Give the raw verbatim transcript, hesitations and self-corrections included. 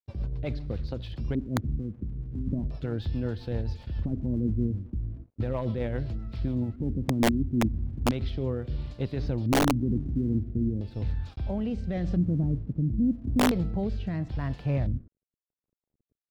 experts, such great experts, doctors, nurses, psychologists. They're all there to focus on you to make sure it is a really good experience for you also. Only Svensson provides the complete pre- and post-transplant care.